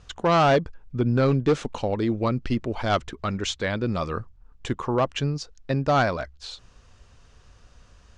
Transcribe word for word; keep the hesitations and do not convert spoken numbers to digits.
Describe the known difficulty one people have to understand another, to corruptions and dialects.